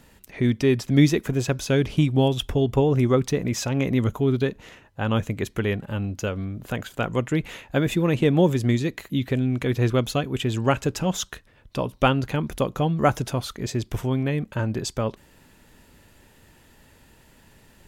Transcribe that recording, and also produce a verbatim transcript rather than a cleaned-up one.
who did the music for this episode. He was Paul Paul. He wrote it and he sang it and he recorded it. And I think it's brilliant. And um, thanks for that, Rhodri. Um, if you want to hear more of his music, you can go to his website, which is ratatosk dot bandcamp dot com. Ratatosk is his performing name, and it's spelled